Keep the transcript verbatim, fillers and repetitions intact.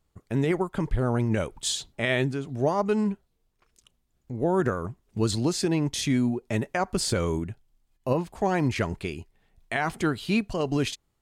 and they were comparing notes. And Robin Werder was listening to an episode of Crime Junkie after he published